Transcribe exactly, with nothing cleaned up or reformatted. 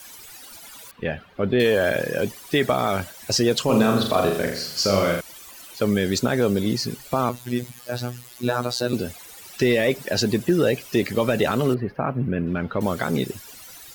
Ja, og det er, det er bare, altså jeg tror nærmest bare det er facts. Så øh, som øh, vi snakkede om med Lise, bare fordi, altså, lær dig selv det. Det er ikke, altså det bider ikke, det kan godt være det er anderledes i starten, men man kommer i gang i det.